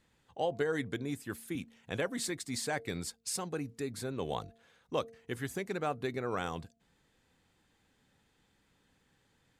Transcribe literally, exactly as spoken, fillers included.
all buried beneath your feet, and every sixty seconds, somebody digs into one. Look, if you're thinking about digging around,